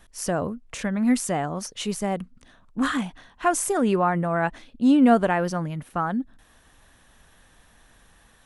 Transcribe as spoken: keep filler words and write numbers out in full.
So, trimming her sails, she said, "Why, how silly you are, Nora. You know that I was only in fun."